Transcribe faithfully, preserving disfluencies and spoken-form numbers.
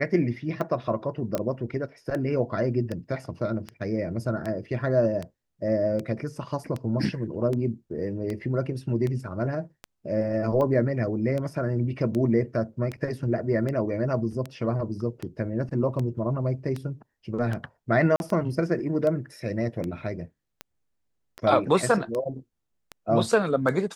الحاجات اللي فيه حتى الحركات والضربات وكده تحسها ان هي واقعيه جدا بتحصل فعلا في الحقيقه. يعني مثلا آه، في حاجه آه، كانت لسه حاصله في الماتش من قريب، آه، في ملاكم اسمه ديفيس عملها. آه، هو بيعملها، واللي هي مثلا البيكا بول اللي هي بتاعت مايك تايسون، لا بيعملها وبيعملها بالظبط شبهها بالظبط. التمرينات اللي هو كان بيتمرنها مايك تايسون شبهها، مع ان اصلا مسلسل ايبو ده من التسعينات ولا حاجه. آه بص فتحس انا ان هو بص اه. انا لما جيت